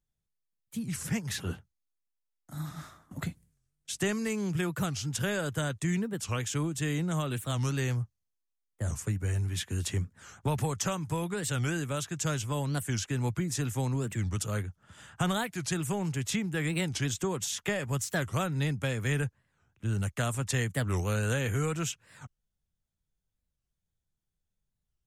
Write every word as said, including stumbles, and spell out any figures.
De er i fængsel. Ah, okay. Stemningen blev koncentreret, da dynebetryk så ud til at indeholde et fremmedlegeme. Der var fri bane, viskede Tim. Hvorpå Tom bukkede sig ned i vasketøjsvognen og fiskede en mobiltelefon ud af dynebetrækket. Han rækte telefonen til Tim, der gik ind til et stort skab og stak hånden ind bag ved det. Lyden af gaffertape, der blev revet af, hørtes.